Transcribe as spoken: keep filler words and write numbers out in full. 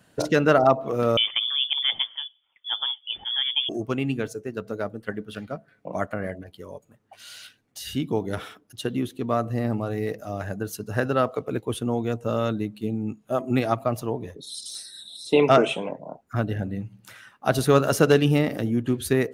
इसके अंदर आप ओपन ही नहीं कर सकते जब तक आपने थर्टी परसेंट का पार्टनर ऐड ना किया हो आपने। ठीक हो गया। अच्छा जी, उसके बाद है हमारे हैदर से। तो हैदर आपका पहले क्वेश्चन हो गया था, लेकिन आ, नहीं आपका आंसर हो गया, सेम क्वेश्चन है। हाँ जी हाँ जी। अच्छा, उसके बाद असद अली हैं यूट्यूब से।